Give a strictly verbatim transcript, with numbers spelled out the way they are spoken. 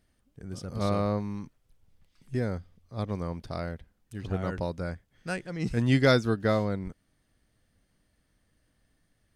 in this episode? Um, yeah, I don't know. I'm tired. You're I've tired. Been up all day. No, I mean, and you guys were going